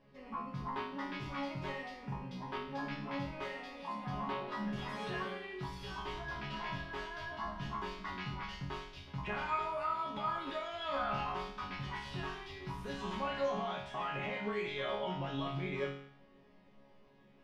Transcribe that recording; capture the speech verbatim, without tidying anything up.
This is Michael Hunt on Hit Radio, owned by Love Media.